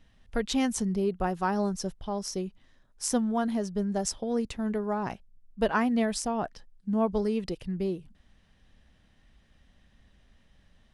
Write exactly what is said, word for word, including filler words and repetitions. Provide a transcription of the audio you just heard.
Perchance indeed by violence of palsy some one has been thus wholly turned awry, but I ne'er saw it, nor believed it can be.